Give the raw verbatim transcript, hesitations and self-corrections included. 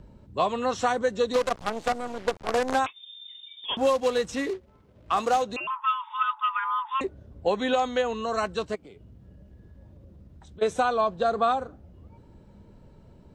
governor সাহেবের যদি ওটা ফাংশনের মধ্যে পড়েন না, তবুও বলেছি আমরাও অবিলম্বে অন্য রাজ্য থেকে স্পেশাল অবজারভার